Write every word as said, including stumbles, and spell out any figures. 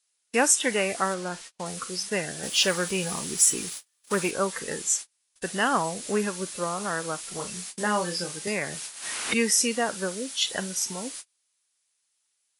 Yesterday our left flank was there, at Shevardino, you see, where the oak is. But now we have withdrawn our left wing. Now it is over there. Do you see that village and the smoke?